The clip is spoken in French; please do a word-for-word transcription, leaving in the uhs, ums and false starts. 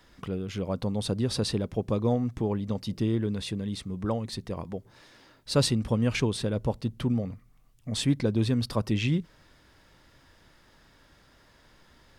Donc là, j'aurais tendance à dire ça c'est la propagande pour l'identité, le nationalisme blanc, et cetera. Bon, ça c'est une première chose, c'est à la portée de tout le monde. Ensuite, la deuxième stratégie,